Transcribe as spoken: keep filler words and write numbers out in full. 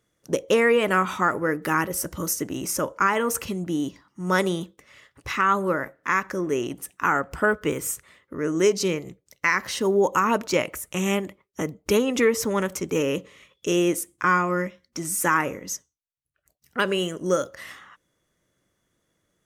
the area in our heart where God is supposed to be. So idols can be money, power, accolades, our purpose, religion, actual objects, and a dangerous one of today is our desires. I mean, look,